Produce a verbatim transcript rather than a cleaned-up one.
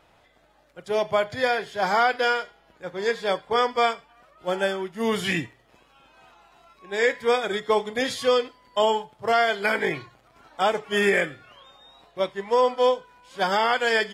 Watawapatia shahada ya kuonyesha kwamba wana ujuzi. Inaitwa Recognition of Prior Learning, R P L. Kwa kimombo, shahada ya